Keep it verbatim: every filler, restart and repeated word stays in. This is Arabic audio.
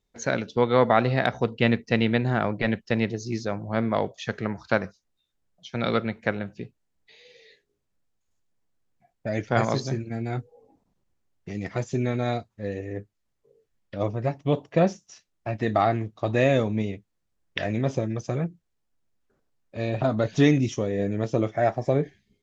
اتسألت وأجاوب عليها، أخد جانب تاني منها أو جانب تاني لذيذ أو مهم أو بشكل مختلف عشان نقدر نتكلم فيه. طيب فاهم حاسس قصدي؟ ان انا يعني حاسس ان انا آه، لو فتحت بودكاست هتبقى عن قضايا يومية. يعني مثلا مثلا آه، هبقى ترندي شوية. يعني مثلا لو في حاجة حصلت